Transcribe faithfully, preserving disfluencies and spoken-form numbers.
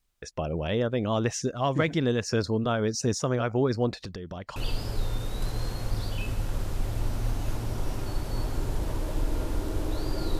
by the way. I think our listen, our regular listeners will know it's, it's something I've always wanted to do, but I can't.